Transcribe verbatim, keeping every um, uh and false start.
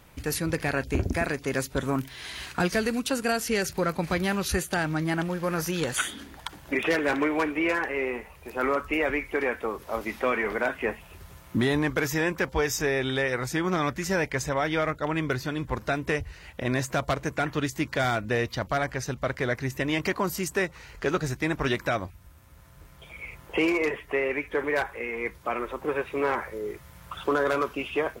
de carrete, carreteras, perdón. Alcalde, muchas gracias por acompañarnos esta mañana. Muy buenos días. Griselda, muy buen día. Eh, te saludo a ti, a Víctor y a tu auditorio. Gracias. Bien, presidente, pues eh, le recibimos la noticia de que se va a llevar a cabo una inversión importante en esta parte tan turística de Chapala, que es el Parque de la Cristianía. ¿En qué consiste? ¿Qué es lo que se tiene proyectado? Sí, este, Víctor, mira, eh, para nosotros es una, eh, es una gran noticia.